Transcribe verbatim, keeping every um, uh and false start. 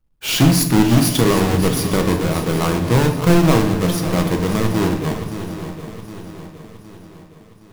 Ŝi studis ĉe la Universitato de Adelajdo kaj la Universitato de Melburno.